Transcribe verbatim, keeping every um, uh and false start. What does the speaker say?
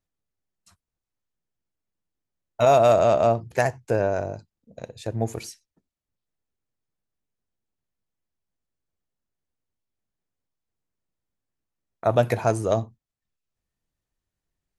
اه اه اه اه بتاعت آه آه، شارموفرز. اه بنك الحظ اه.